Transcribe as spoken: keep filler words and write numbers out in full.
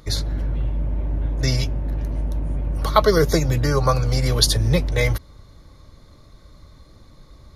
The popular thing to do among the media was to nickname